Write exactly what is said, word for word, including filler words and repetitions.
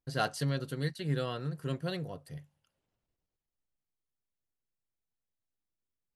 사실 아침에도 좀 일찍 일어나는 그런 편인 것 같아.